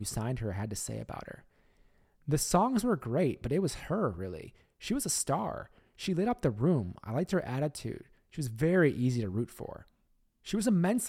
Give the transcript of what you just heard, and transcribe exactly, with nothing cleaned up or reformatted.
who signed her had to say about her. The songs were great, but it was her, really. She was a star. She lit up the room. I liked her attitude. She was very easy to root for. She was immensely